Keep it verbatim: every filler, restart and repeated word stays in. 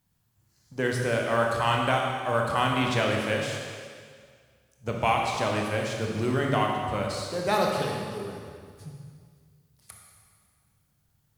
There's the Araconda, Aracondi jellyfish, the box jellyfish, the blue-ringed octopus. Yeah, that'll kill you.